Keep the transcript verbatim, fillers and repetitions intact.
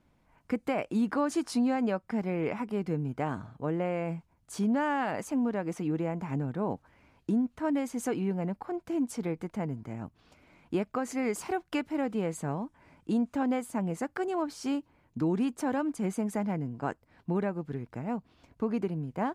그때 이것이 중요한 역할을 하게 됩니다. 원래 진화 생물학에서 유래한 단어로 인터넷에서 유행하는 콘텐츠를 뜻하는데요. 옛것을 새롭게 패러디해서 인터넷상에서 끊임없이 놀이처럼 재생산하는 것, 뭐라고 부를까요? 보기 드립니다.